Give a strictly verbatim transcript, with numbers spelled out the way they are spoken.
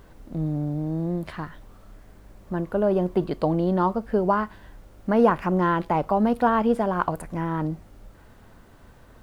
อืมค่ะมันก็เลยยังติดอยู่ตรงนี้เนาะก็คือว่าไม่อยากทำงานแต่ก็ไม่กล้าที่จะลาออกจากงาน